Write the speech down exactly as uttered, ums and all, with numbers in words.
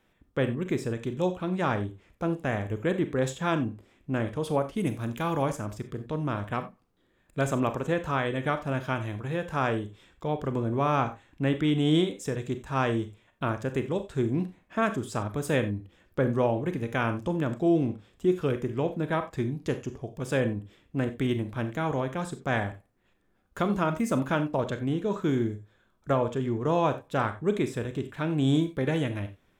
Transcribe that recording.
เป็นวิกฤตเศรษฐกิจโลกครั้งใหญ่ตั้งแต่ The Great Depression ในทศวรรษที่ หนึ่งพันเก้าร้อยสามสิบ เป็นต้นมาครับและสำหรับประเทศไทยนะครับธนาคารแห่งประเทศไทยก็ประเมินว่าในปีนี้เศรษฐกิจไทยอาจจะติดลบถึง ห้าจุดสามเปอร์เซ็นต์ เป็นรองวิกฤตการณ์ต้มยำกุ้งที่เคยติดลบนะครับถึง เจ็ดจุดหกเปอร์เซ็นต์ ในปี หนึ่งพันเก้าร้อยเก้าสิบแปด คำถามที่สำคัญต่อจากนี้ก็คือเราจะอยู่รอดจากวิกฤตเศรษฐกิจครั้งนี้ไปได้ยังไง